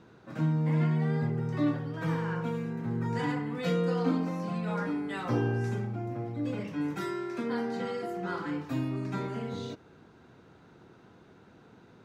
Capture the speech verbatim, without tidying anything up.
And laugh that wrinkles your nose. It touches my foolish